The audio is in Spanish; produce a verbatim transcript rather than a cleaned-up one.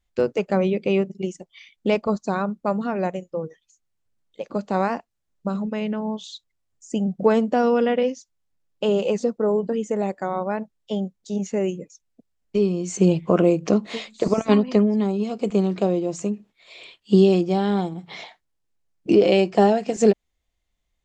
de cabello que ella utiliza, le costaban, vamos a hablar en dólares, le costaba más o menos cincuenta dólares eh, esos productos y se les acababan en quince días. Sí, sí, es correcto. Tú Yo por lo menos sabes, tengo una hija que tiene el cabello así y ella, eh, cada vez que se